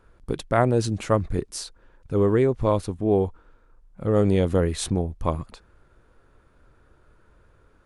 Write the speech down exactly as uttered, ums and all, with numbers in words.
But banners and trumpets, though a real part of war, are only a very small part.